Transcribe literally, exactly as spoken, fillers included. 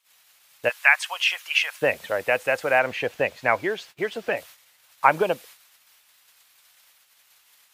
That that's what Shifty Schiff thinks, right? That's that's what Adam Schiff thinks. Now here's here's the thing. I'm gonna